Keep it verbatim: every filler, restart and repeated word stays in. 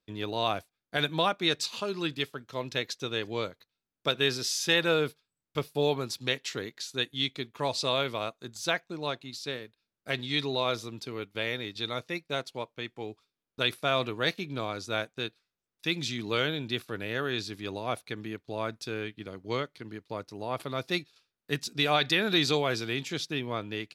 in your life. And it might be a totally different context to their work, but there's a set of performance metrics that you could cross over exactly like you said and utilize them to advantage. And I think that's what people, they fail to recognize, that, that things you learn in different areas of your life can be applied to, you know, work can be applied to life. And I think it's, the identity is always an interesting one, Nick.